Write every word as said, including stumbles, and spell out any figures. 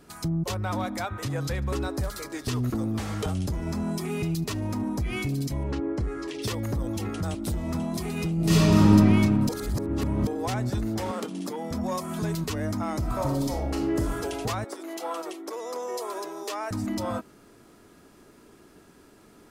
But now I got me a label, now tell me the joke no na tui, the joke no na tui. Oh, I just wanna go a place where I call home. Oh, I just wanna go, I just wanna